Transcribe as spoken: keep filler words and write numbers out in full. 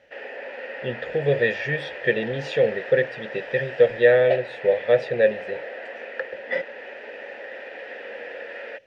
Il trouverait juste que les missions des collectivités territoriales soient rationalisées.